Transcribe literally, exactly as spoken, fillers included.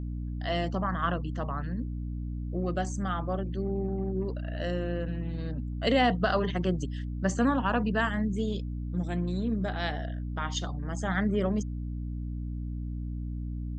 آه طبعا عربي طبعا. وبسمع برضو آم، راب بقى والحاجات دي. بس انا العربي بقى عندي مغنيين بقى بعشقهم، مثلا عندي رامي